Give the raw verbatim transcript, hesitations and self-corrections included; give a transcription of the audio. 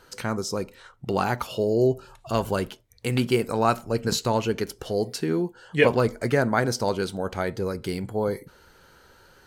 It's kind of this like black hole of like indie game, a lot like nostalgia gets pulled to. Yep. But like again, my nostalgia is more tied to like Game Boy.